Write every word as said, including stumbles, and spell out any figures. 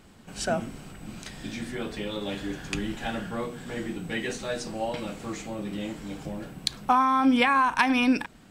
So. Did you feel, Taylor, like your three kind of broke maybe the biggest ice of all in that first one of the game from the corner? Um, yeah, I mean,